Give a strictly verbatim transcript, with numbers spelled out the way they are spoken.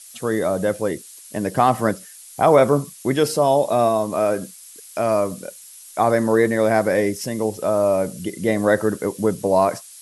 country, uh, definitely in the conference. However, we just saw um, uh, uh, Ave Maria nearly have a single uh, g- game record with blocks.